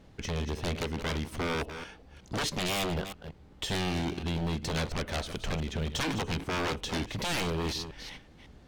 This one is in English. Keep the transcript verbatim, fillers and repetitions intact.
opportunity to thank everybody for listening in to the Need to Know podcast for twenty twenty-two. Looking forward to continuing this